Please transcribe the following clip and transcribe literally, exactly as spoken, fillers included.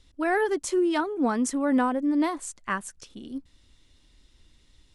"Where are the two young ones who are not in the nest?" asked he.